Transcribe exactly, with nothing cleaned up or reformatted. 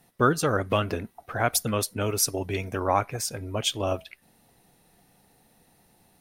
Birds are abundant, perhaps the most noticeable being the raucous and much-loved